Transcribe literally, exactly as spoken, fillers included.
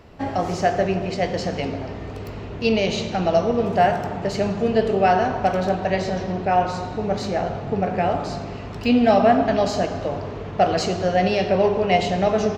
el dissabte vint-i-set de setembre i neix amb la voluntat de ser un punt de trobada per les empreses locals comercials, comarcals que innoven en el sector, per la ciutadania que vol conèixer noves oportunitats